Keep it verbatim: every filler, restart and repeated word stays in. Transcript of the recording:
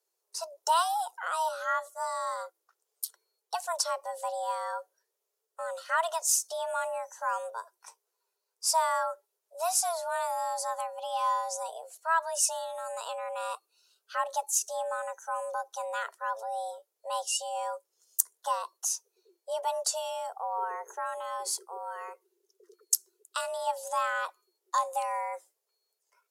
Today I have a different type of video on how to get Steam on your Chromebook. So this is one of those other videos that you've probably seen on the internet, how to get Steam on a Chromebook, and that probably makes you get Ubuntu or Khronos or any of that other